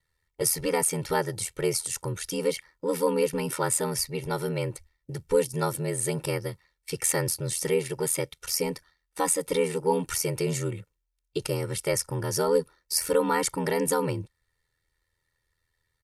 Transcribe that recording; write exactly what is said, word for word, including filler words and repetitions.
A subida acentuada dos preços dos combustíveis levou mesmo a inflação a subir novamente, depois de nove meses em queda, fixando-se nos três vírgula sete por cento face a três vírgula um por cento em julho. E quem abastece com gasóleo sofreu mais com grandes aumentos.